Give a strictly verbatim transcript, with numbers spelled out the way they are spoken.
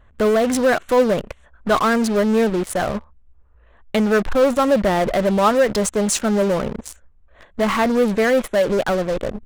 The legs were at full length, the arms were nearly so, and reposed on the bed at a moderate distance from the loins. The head was very slightly elevated.